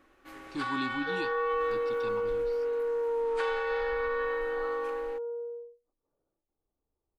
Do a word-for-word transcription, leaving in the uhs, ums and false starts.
Que voulez-vous dire? répliqua Marius.